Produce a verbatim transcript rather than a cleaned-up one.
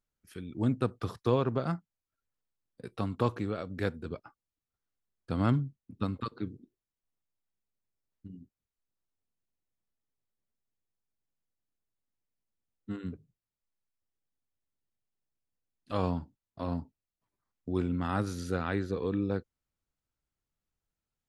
في ال... وانت بتختار بقى تنتقي بقى بجد بقى. تمام، تنتقي ب... مم. مم. اه اه. والمعزة عايز اقول لك،